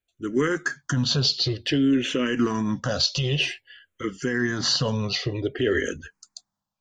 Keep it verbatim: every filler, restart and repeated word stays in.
The work consists of two side-long pastiches of various songs from the period.